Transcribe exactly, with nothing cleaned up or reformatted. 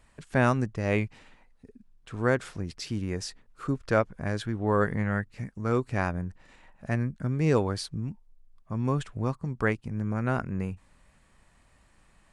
had found the day dreadfully tedious, cooped up as we were in our ca- low cabin, and a meal was m- a most welcome break in the monotony.